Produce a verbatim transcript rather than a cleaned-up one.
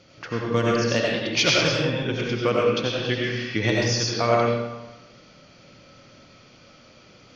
Throw bullets at each other. If the bullet hit you, you had to sit out